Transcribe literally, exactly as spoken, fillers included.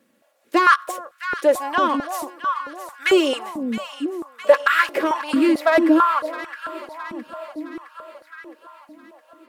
That does not mean that I can't be used by God.